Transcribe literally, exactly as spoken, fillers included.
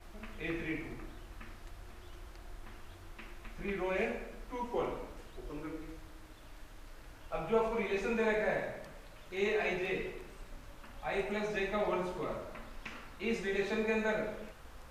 A thirty-two, three रो है, two column, open कर दिया। अब जो आपको रिलेशन दे रखा है A I J, I plus J का होल स्क्वायर, इस रिलेशन के अंदर